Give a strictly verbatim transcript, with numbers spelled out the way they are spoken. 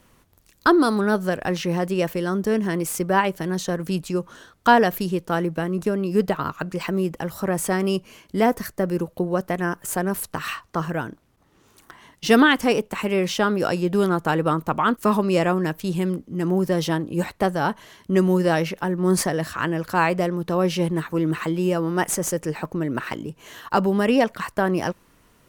أما منظر الجهادية في لندن هاني السباعي فنشر فيديو قال فيه طالباني يدعى عبد الحميد الخراساني: لا تختبروا قوتنا، سنفتح طهران. جماعة هيئة تحرير الشام يؤيدون طالبان طبعا، فهم يرون فيهم نموذجا يحتذى، نموذج المنسلخ عن القاعدة المتوجه نحو المحلية ومأسسة الحكم المحلي. أبو مريا القحطاني